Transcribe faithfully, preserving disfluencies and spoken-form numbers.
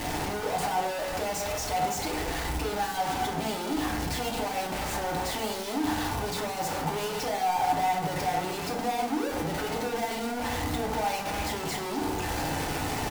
you of our test statistic came out to be three point four three, which was greater than the tabulated value, the critical value two point three three.